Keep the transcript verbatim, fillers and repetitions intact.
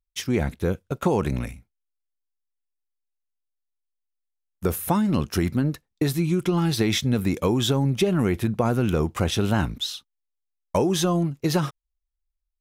each reactor accordingly. The final treatment is the utilization of the ozone generated by the low-pressure lamps. Ozone is a